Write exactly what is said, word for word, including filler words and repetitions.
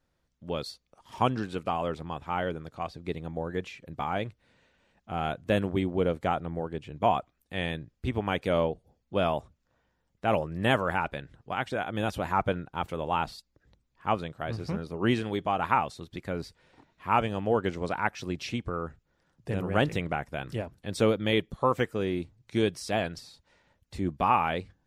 was hundreds of dollars a month higher than the cost of getting a mortgage and buying, uh, then we would have gotten a mortgage and bought. And people might go, well, that'll never happen. Well, actually, I mean, that's what happened after the last housing crisis. Mm-hmm. And there's the reason we bought a house was because having a mortgage was actually cheaper than, than renting. renting back then. Yeah. And so it made perfectly good sense to buy